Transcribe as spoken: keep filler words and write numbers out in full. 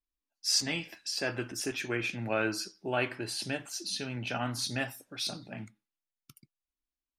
Snaith said that the situation was "like the Smiths suing John Smith or something".